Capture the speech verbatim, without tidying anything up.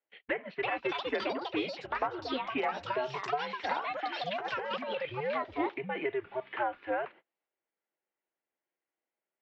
Wenn es in der Küche losgeht, machen Sie gerne das weiter. Hier, wo immer ihr den Podcast hört,